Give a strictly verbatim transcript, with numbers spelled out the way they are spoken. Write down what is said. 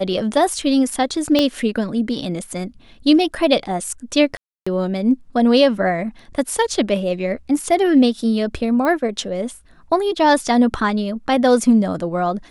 of thus treating such as may frequently be innocent, you may credit us, dear woman, when we aver that such a behavior, instead of making you appear more virtuous, only draws down upon you by those who know the world